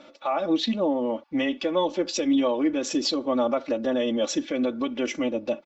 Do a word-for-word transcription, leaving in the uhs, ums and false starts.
Ah, aussi, là, on- mais comment on fait pour s'améliorer? Ben, c'est ça qu'on embarque là-dedans, la M R C, fait notre bout de chemin là-dedans.